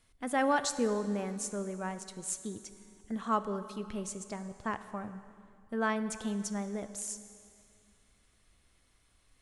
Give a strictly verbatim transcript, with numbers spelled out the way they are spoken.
As I watched the old man slowly rise to his feet and hobble a few paces down the platform, the lines came to my lips.